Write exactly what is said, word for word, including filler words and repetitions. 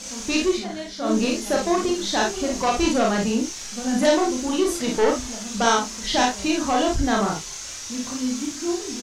পিটিশনের সঙ্গে supporting সাক্ষ্যের copy জমা দিন, যেমন পুলিশ রিপোর্ট বা সাক্ষীর হলফনামা।